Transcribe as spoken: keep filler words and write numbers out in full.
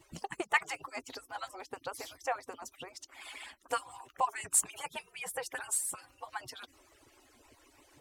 I tak dziękuję Ci, że znalazłeś ten czas i że chciałeś do nas przyjść. To powiedz mi, w jakim jesteś teraz momencie, że